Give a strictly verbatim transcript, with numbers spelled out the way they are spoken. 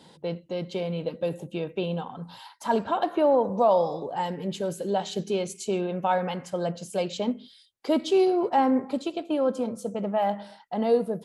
the, the journey that both of you have been on. Tali, part of your role um, ensures that Lush adheres to environmental legislation. Could you um, could you give the audience a bit of a, an overview